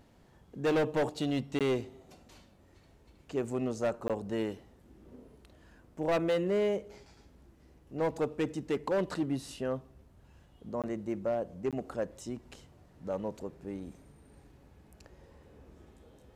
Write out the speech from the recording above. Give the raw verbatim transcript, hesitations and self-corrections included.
de l'opportunité que vous nous accordez pour amener notre petite contribution dans les débats démocratiques dans notre pays.